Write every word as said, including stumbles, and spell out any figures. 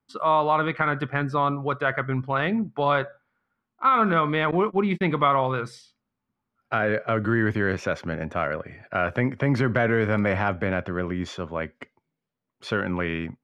Uh, a lot of it kind of depends on what deck I've been playing, but I don't know, man. What, what do you think about all this? I agree with your assessment entirely. I uh, think things are better than they have been at the release of like certainly